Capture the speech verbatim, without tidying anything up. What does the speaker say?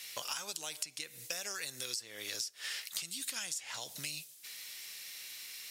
Well, I would like to get better in those areas. Can you guys help me?